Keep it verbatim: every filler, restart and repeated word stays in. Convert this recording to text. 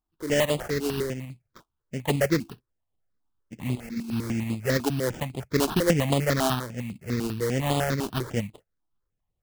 pelear a ser el, el combatiente. Y, y ya como son constelaciones, lo mandan a, el, el noveno al frente.